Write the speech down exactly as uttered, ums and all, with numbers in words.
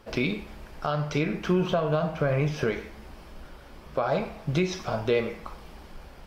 until two thousand twenty-three by this pandemic.